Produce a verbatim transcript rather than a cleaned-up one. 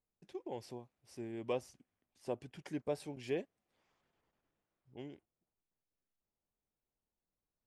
C'est tout en soi. C'est bah, c'est c'est un peu toutes les passions que j'ai. Mm.